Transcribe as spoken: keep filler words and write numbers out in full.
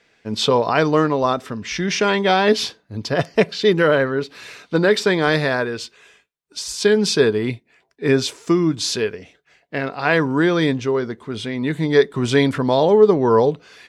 And so I learn a lot from shoe shine guys and taxi drivers. The next thing I had is Sin City is food city. And I really enjoy the cuisine. You can get cuisine from all over the world.